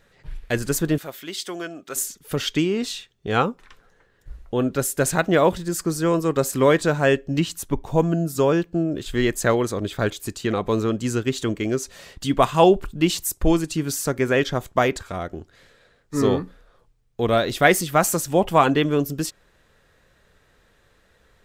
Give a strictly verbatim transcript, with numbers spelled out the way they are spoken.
Also das mit den Verpflichtungen, das verstehe ich, ja. Und das, das hatten ja auch die Diskussion so, dass Leute halt nichts bekommen sollten. Ich will jetzt Herr Hodes auch nicht falsch zitieren, aber so in diese Richtung ging es, die überhaupt nichts Positives zur Gesellschaft beitragen. So. Mhm. Oder ich weiß nicht, was das Wort war, an dem wir uns ein bisschen